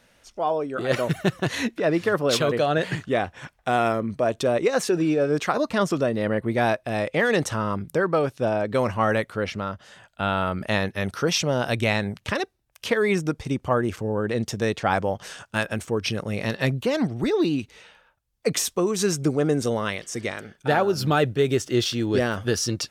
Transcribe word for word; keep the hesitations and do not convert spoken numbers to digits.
swallow your yeah. idol. Yeah, be careful, everybody. Choke on it. Yeah. Um, but uh, yeah, so the uh, the tribal council dynamic, we got uh, Aaron and Tom. They're both uh, going hard at Karishma. Um, and, and Karishma, again, kind of carries the pity party forward into the tribal, uh, unfortunately. And again, really exposes the women's alliance again. That um, was my biggest issue with yeah. this.